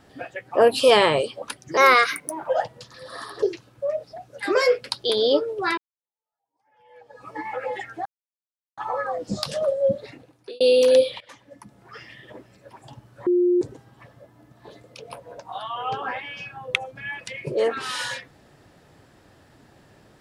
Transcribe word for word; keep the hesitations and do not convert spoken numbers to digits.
Okay. Ah. Come on. E. E. Yes.